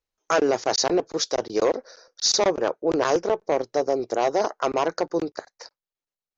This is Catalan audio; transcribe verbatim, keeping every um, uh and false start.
En la façana posterior s'obre una altra porta d'entrada amb arc apuntat.